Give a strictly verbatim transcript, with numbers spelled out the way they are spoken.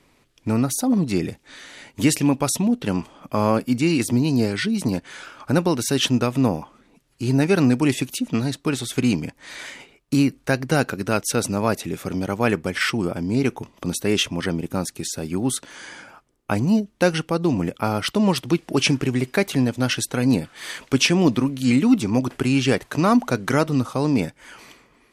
Но на самом деле, если мы посмотрим, идея изменения жизни, она была достаточно давно. И, наверное, наиболее эффективно она использовалась в Риме. И тогда, когда отцы-основатели формировали большую Америку, по-настоящему уже Американский Союз, они также подумали, а что может быть очень привлекательное в нашей стране? Почему другие люди могут приезжать к нам, как к граду на холме?